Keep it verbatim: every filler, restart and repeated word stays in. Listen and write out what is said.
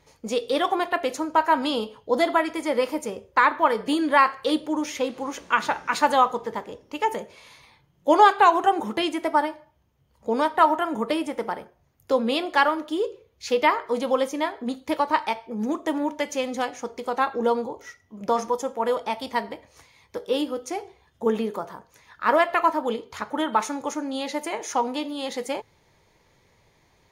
যে এরকম একটা পেছন পাকা মেয়ে ওদের বাড়িতে যে রেখেছে, তারপরে দিন রাত এই পুরুষ সেই পুরুষ আসা আসা যাওয়া করতে থাকে, ঠিক আছে? কোনো একটা অঘটন ঘটেই যেতে পারে, কোনো একটা অঘটন ঘটেই যেতে পারে। তো মেন কারণ কি সেটা ওই যে বলেছি না, মিথ্যে কথা এক মুহূর্তে মুহূর্তে চেঞ্জ হয়, সত্যি কথা উলঙ্গ দশ বছর পরেও একই থাকবে। তো এই হচ্ছে গোল্ডির কথা। আরও একটা কথা বলি, ঠাকুরের বাসন কোসন নিয়ে এসেছে, সঙ্গে নিয়ে এসেছে